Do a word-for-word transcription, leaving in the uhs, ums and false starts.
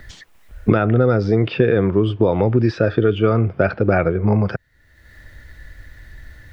ممنونم از این که امروز با ما بودی سفیرا جان. وقت برنامه ما مت...